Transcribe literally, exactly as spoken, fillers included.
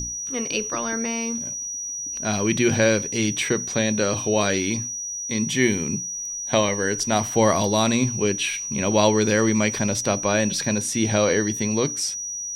In April or May. Yeah. Uh, we do have a trip planned to Hawaii in June. However, it's not for Aulani, which, you know, while we're there, we might kind of stop by and just kind of see how everything looks.